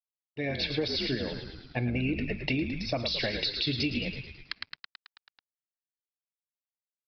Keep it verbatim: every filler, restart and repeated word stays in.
They are terrestrial and need a deep substrate to dig in.